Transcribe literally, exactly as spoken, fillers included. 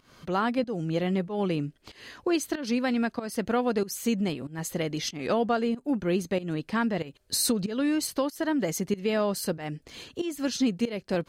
blage do umjerene boli. U istraživanjima koje se provode u Sidneju, na središnjoj obali, u Brisbaneu i Canberri sudjeluju sto sedamdeset dvije osobe. Izvršni direktor